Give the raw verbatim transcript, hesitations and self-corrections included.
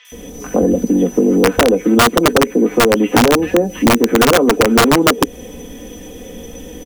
para la asignación universal. La asignación me parece que fue alucinante y hay que celebrarlo cuando algunos